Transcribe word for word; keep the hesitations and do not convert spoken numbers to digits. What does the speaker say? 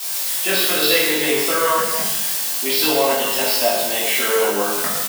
Just for the sake of being thorough, we still wanted to test that to make sure it'll work.